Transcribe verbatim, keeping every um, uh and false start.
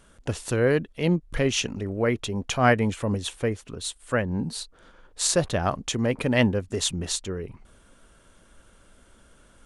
The third, impatiently waiting tidings from his faithless friends, set out to make an end of this mystery.